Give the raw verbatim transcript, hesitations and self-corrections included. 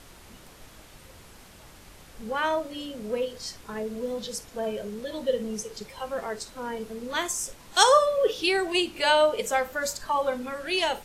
While we wait, I will just play a little bit of music to cover our time, unless... Oh, here we go! It's our first caller, Maria